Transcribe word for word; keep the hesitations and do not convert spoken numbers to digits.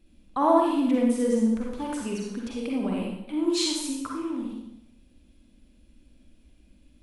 All hindrances and perplexities will be taken away, and we shall see clearly.